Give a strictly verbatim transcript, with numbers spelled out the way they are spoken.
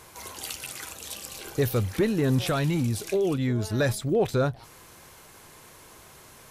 If a billion Chinese all use less water,